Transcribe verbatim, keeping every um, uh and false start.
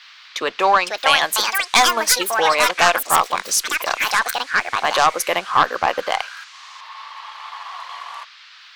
to adoring fans and endless euphoria without a problem to speak of. My job was getting harder by the day.